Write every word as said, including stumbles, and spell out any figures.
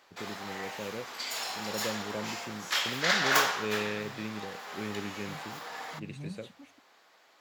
turizmi vesaire. Bunlara ben vuran bir film. Senin var mı böyle ee, dediğin gibi oynayabileceğin bir film? Geliştirsel.